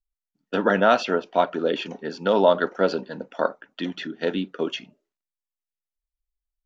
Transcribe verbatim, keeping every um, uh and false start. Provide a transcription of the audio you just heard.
The rhinoceros population is no longer present in the park due to heavy poaching.